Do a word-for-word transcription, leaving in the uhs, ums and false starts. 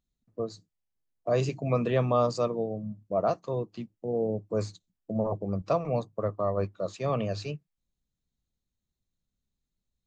Pues ahí sí convendría más algo barato, tipo, pues como lo comentamos, para fabricación y así.